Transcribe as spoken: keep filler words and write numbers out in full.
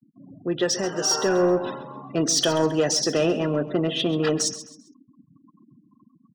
We just had the stove installed yesterday, and we're finishing the installation.